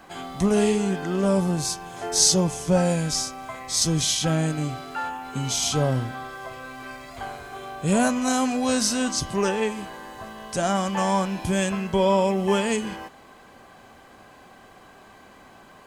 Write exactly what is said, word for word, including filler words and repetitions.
Blade lovers so fast, so shiny and sharp. And them wizards play down on Pinball Way.